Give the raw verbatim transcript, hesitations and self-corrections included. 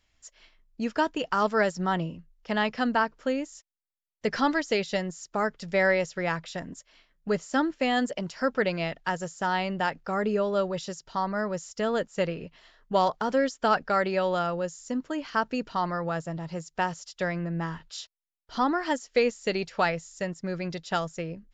"You've got the Alvarez money. Can I come back, please?" The conversation sparked various reactions, with some fans interpreting it as a sign that Guardiola wishes Palmer was still at City, while others thought Guardiola was simply happy Palmer wasn't at his best during the match. Palmer has faced City twice since moving to Chelsea,